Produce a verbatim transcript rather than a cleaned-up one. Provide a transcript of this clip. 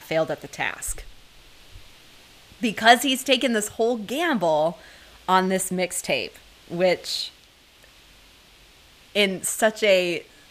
failed at the task. Because he's taken this whole gamble on this mixtape, which in such a